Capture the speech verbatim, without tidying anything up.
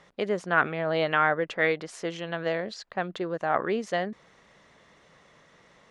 It is not merely an arbitrary decision of theirs, come to without reason.